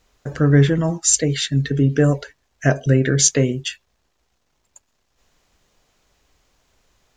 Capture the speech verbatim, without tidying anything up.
A provisional station to be built at later stage.